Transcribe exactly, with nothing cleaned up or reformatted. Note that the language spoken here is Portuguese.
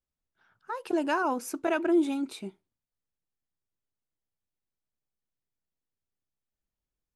Ai, que legal, super abrangente.